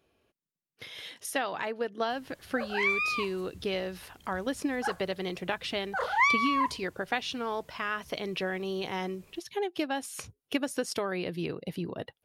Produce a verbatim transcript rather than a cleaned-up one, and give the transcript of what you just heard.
So I would love for you to give our listeners a bit of an introduction to you, to your professional path and journey, and just kind of give us give us the story of you, if you would.